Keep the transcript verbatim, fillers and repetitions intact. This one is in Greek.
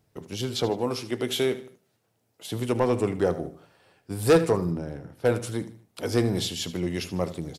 Ο Πτουσίτης από μόνος σου και έπαιξε στη β' ομάδα του Ολυμπιακού. Δεν τον ε, φαίνεται ότι δεν είναι στις επιλογές του Μαρτίνες.